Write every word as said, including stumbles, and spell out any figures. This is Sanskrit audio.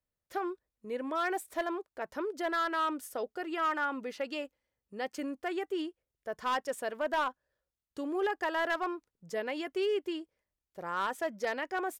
इत्थं निर्माणस्थलं कथं जनानां सौकर्याणां विषये न चिन्तयति तथा च सर्वदा तुमुलकलरवं जनयति इति त्रासजनकमस्ति।